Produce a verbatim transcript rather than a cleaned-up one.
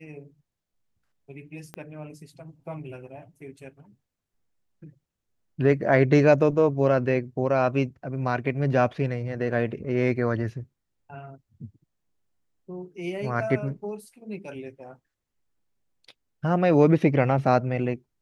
Replace करने वाला system कम लग रहा है फ्यूचर में। देख आईटी का तो तो पूरा देख पूरा अभी अभी मार्केट में जॉब्स ही नहीं है, देख आईटी एआई की वजह से। हाँ, तो एआई का मार्केट में। कोर्स क्यों नहीं कर लेते आप? हाँ मैं वो भी सीख रहा ना साथ में, लाइक